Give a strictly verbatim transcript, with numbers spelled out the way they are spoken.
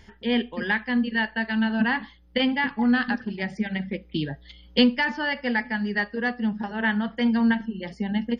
él o la candidata ganadora tenga una afiliación efectiva. En caso de que la candidatura triunfadora no tenga una afiliación efectiva,